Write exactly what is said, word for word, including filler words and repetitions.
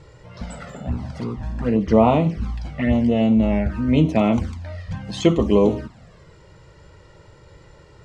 to let it dry, and then uh, meantime the super glue